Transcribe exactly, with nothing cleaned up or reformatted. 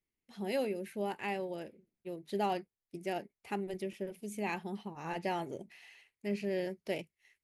朋友有说，哎，我有知道比较，他们就是夫妻俩很好啊，这样子。但是对，